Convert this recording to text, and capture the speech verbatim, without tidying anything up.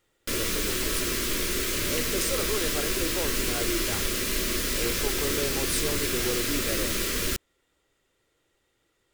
E questo lavoro deve fare due conti nella vita, e con quelle emozioni che vuole vivere.